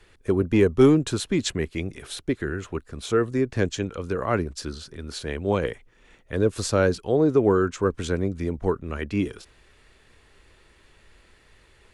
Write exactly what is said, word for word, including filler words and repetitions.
It would be a boon to speech-making if speakers would conserve the attention of their audiences in the same way, and emphasize only the words representing the important ideas.